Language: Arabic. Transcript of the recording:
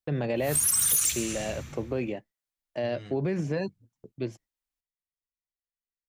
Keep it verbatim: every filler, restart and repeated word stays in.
المجالات ال- الطبية، آه، إمم. وبالذات بالذات